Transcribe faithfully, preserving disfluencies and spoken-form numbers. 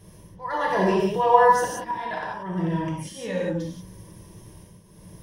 Or like a leaf blower of some kind, I don't really know. It's huge.